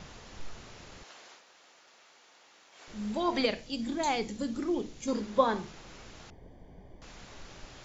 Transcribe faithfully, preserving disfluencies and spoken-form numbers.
Воблер играет в игру Чурбан.